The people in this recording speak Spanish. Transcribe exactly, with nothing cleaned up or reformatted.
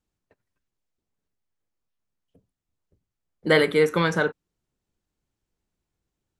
Dale, ¿quieres comenzar?